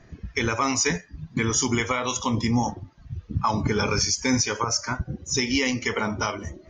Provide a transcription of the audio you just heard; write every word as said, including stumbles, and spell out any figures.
El avance de los sublevados continuó, aunque la resistencia vasca seguía inquebrantable.